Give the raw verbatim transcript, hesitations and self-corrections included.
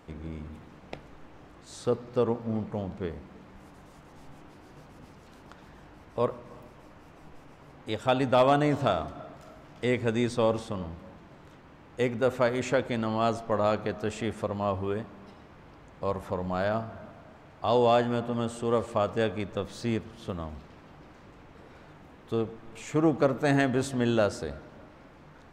सत्तर ऊँटों पे, और ये खाली दावा नहीं था। एक हदीस और सुनो। एक दफ़ा इशा की नमाज़ पढ़ा के तशरीफ़ फरमा हुए और फरमाया, आओ आज मैं तुम्हें सूरह फातिहा की तफसीर सुनाऊँ। तो शुरू करते हैं बिस्मिल्लाह से।